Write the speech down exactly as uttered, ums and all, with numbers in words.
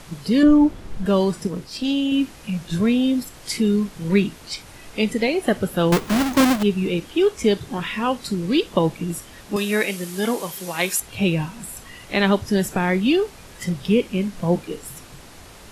Do goals to achieve and dreams to reach. In today's episode, I'm going to give you a few tips on how to refocus when you're in the middle of life's chaos. And I hope to inspire you to get in focus.